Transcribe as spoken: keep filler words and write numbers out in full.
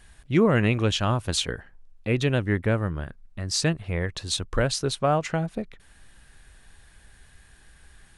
You are an English officer, agent of your government, and sent here to suppress this vile traffic?